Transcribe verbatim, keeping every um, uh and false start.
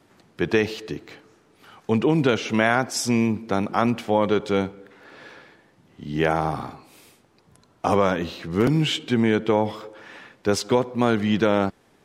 bedächtig und unter Schmerzen dann antwortete: Ja, aber ich wünschte mir doch, dass Gott mal wieder